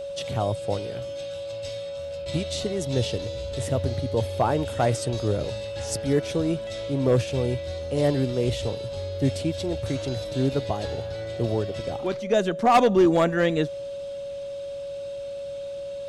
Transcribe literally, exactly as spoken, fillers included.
California. Beach City's mission is helping people find Christ and grow spiritually, emotionally, and relationally through teaching and preaching through the Bible, the Word of God. What you guys are probably wondering is,